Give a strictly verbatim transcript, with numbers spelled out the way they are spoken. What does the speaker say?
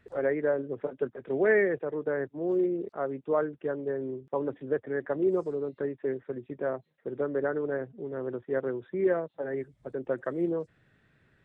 para ir a los Altos del Petrohue. Esa ruta es muy habitual que anden fauna silvestre en el camino, por lo tanto ahí se solicita, sobre todo en verano, una, una velocidad reducida para ir atento al camino.